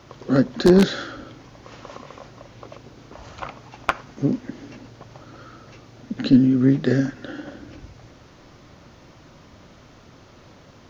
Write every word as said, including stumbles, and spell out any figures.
Right there. Ooh. Can you read that?